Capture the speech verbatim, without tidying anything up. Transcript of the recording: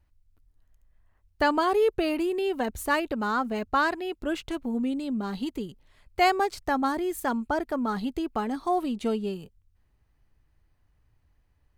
તમારી પેઢીની વેબસાઇટમાં વેપારની પૃષ્ઠભૂમિની માહિતી તેમજ તમારી સંપર્ક માહિતી પણ હોવી જોઈએ.